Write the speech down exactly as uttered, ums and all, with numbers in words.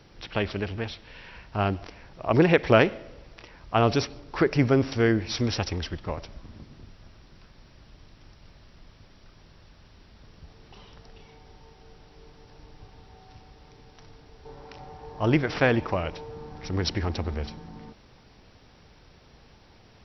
to play for a little bit. Um, I'm going to hit play, and I'll just quickly run through some of the settings we've got. I'll leave it fairly quiet, because I'm going to speak on top of it.